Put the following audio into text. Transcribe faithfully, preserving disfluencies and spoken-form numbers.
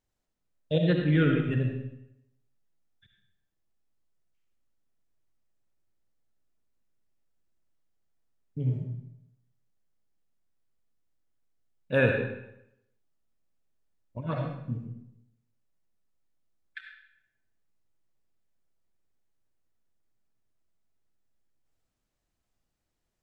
Evet, evet, biliyorum dedim. Hı hı. Evet. Ama